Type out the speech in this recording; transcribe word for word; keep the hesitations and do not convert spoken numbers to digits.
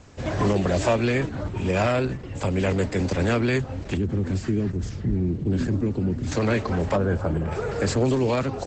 Un hombre afable, leal, familiarmente entrañable, que yo creo que ha sido pues, un, un ejemplo como persona y como padre de familia. En segundo lugar,